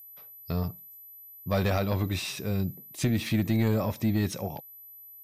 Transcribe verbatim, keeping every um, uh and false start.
Ja. Weil der halt auch wirklich äh, ziemlich viele Dinge, auf die wir jetzt auch